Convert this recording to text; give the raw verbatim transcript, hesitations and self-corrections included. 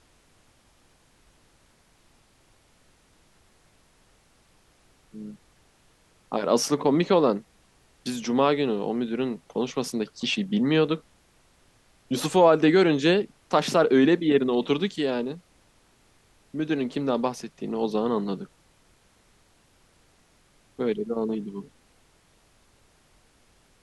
Hayır, asıl komik olan, biz Cuma günü o müdürün konuşmasındaki kişiyi bilmiyorduk. Yusuf'u o halde görünce taşlar öyle bir yerine oturdu ki yani. Müdürün kimden bahsettiğini o zaman anladık. Böyle bir anıydı bu.